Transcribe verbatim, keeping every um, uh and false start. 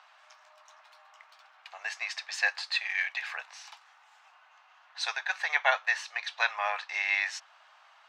And this needs to be set to difference. So the good thing about this mix blend mode is